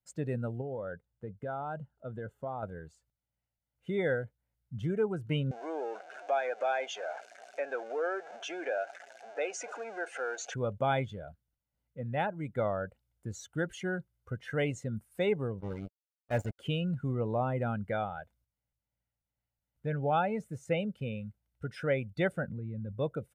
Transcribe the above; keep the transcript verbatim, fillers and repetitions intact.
trusted in the Lord, the God of their fathers. Here, Judah was being ruled by Abijah, and the word Judah basically refers to Abijah. In that regard, the scripture portrays him favorably as a king who relied on God. Then why is the same king portrayed differently in the book of